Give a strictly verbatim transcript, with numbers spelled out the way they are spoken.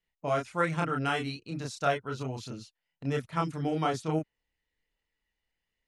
by three hundred eighty interstate resources, and they've come from almost all